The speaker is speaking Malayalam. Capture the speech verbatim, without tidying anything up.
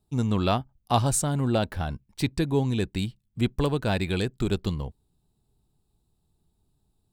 നിന്നുള്ള അഹസാനുള്ള ഖാൻ ചിറ്റഗോങ്ങിലെത്തി വിപ്ലവകാരികളെ തുരത്തുന്നു.